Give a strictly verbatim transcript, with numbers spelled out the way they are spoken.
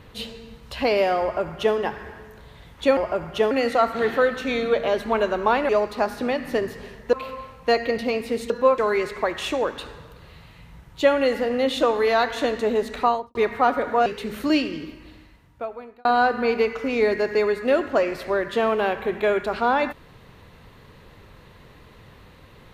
tale of Jonah. Jonah of Jonah is often referred to as one of the minor of the Old Testament, since the book that contains his book story is quite short. Jonah's initial reaction to his call to be a prophet was to flee. But when God made it clear that there was no place where Jonah could go to hide,